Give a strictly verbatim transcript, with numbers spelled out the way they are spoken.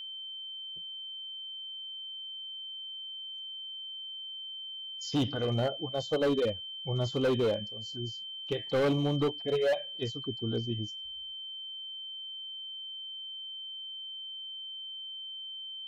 Sí, pero una, una sola idea, una sola idea. Entonces, que todo el mundo crea eso que tú les dijiste.